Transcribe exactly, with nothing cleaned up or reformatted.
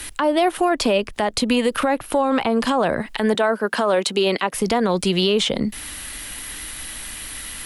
I therefore take that to be the correct form and color, and the darker color to be an accidental deviation.